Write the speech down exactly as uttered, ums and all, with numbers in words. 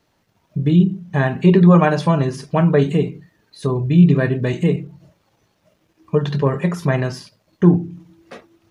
b, and a to the power minus one is one by a, so b divided by a whole to the power x minus two.